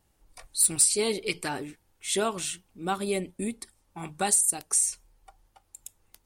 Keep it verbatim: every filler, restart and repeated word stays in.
Son siège est à George Marienhütte en Basse-Saxe.